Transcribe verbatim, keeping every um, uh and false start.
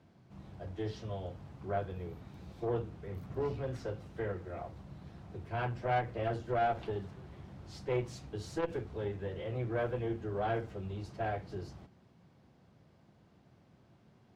additional revenue for improvements at the fairground. The contract as drafted states specifically that any revenue derived from these taxes